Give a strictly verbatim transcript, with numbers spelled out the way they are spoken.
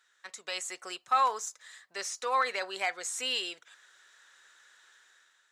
and to basically post the story that we had received